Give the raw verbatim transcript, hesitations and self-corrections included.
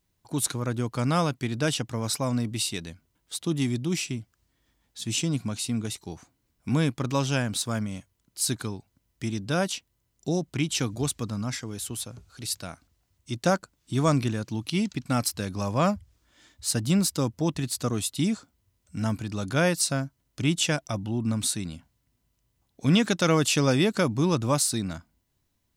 Иркутского радиоканала, передача «Православные беседы». В студии ведущий священник Максим Гаськов. Мы продолжаем с вами цикл передач о притчах Господа нашего Иисуса Христа. Итак, Евангелие от Луки, пятнадцатая глава, с одиннадцатого по тридцать второй стих нам предлагается притча о блудном сыне. У некоторого человека было два сына.